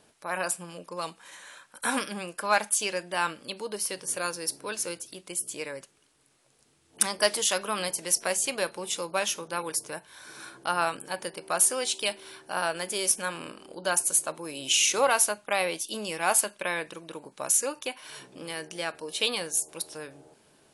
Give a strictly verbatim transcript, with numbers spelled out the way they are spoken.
по разным углам квартиры, да, и буду все это сразу использовать и тестировать. Катюша, огромное тебе спасибо, я получила большое удовольствие от этой посылочки. Надеюсь, нам удастся с тобой еще раз отправить и не раз отправить друг другу посылки для получения просто